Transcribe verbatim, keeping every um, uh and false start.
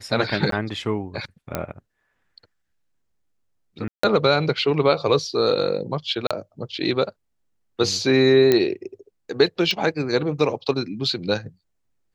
بس انا كان عندي شغل ف... يلا بقى عندك شغل بقى خلاص، آه، ماتش لا ماتش ايه بقى. مم. بس آه، بقيت بشوف حاجه غريبه في دوري ابطال الموسم ده.